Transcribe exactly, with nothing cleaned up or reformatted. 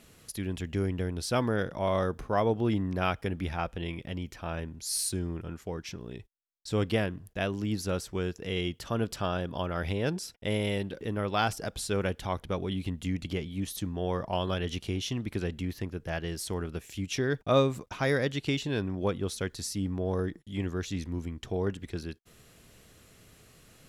students are doing during the summer are probably not going to be happening anytime soon, unfortunately. So again, that leaves us with a ton of time on our hands. And in our last episode, I talked about what you can do to get used to more online education, because I do think that that is sort of the future of higher education and what you'll start to see more universities moving towards, because it